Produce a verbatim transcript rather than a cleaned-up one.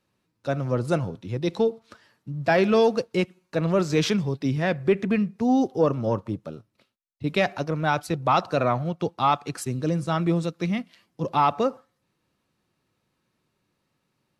Conversion होती है। देखो, डायलॉग एक कन्वर्सेशन होती है बिटवीन टू और मोर पीपल, ठीक है। अगर मैं आपसे बात कर रहा हूं तो आप एक सिंगल इंसान भी हो सकते हैं और आप